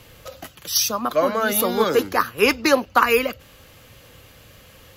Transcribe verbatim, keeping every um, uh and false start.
Chama a polícia, eu vou ter que arrebentar ele aqui.